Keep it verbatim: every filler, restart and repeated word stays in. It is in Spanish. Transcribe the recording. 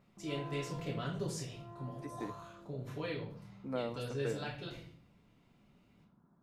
siente eso quemándose, como, sí, sí. como un fuego. No, y entonces la clave